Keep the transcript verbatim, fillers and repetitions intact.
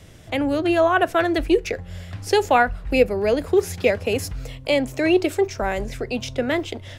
and will be a lot of fun in the future. So far, we have a really cool staircase and three different shrines for each dimension,